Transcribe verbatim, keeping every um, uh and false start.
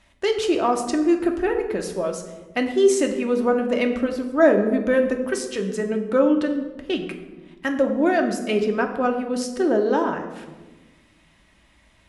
Then she asked him who Copernicus was, and he said he was one of the emperors of Rome who burned the Christians in a golden pig, and the worms ate him up while he was still alive.